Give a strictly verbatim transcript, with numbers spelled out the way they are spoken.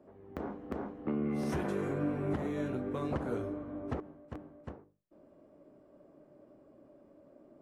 Sitting in a bunker.